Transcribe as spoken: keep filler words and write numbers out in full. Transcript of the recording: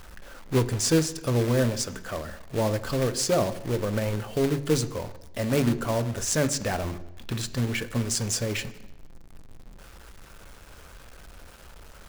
will consist of awareness of the color, while the color itself will remain wholly physical and may be called the sense datum to distinguish it from the sensation.